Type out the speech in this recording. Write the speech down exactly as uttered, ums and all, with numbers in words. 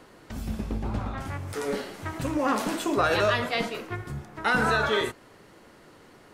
对，怎么还不出来了？按下去。按下去。